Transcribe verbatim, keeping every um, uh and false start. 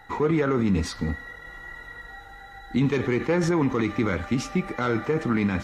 Horia Lovinescu interpretează un colectiv artistic al Teatrului Național